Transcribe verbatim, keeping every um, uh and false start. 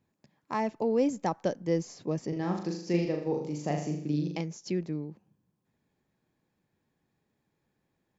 I have always doubted this was enough to sway the vote decisively and still do